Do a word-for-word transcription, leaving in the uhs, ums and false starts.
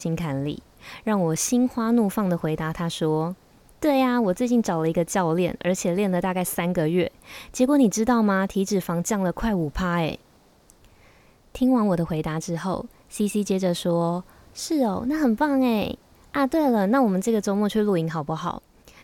心坎里，让我心花怒放地回答他说，对啊，我最近找了一个教练，而且练了大概三个月，结果你知道吗？体脂肪降了快 百分之五 欸。听完我的回答之后 ，C C 接着说，是哦，那很棒欸。啊，对了，那我们这个周末去露营好不好？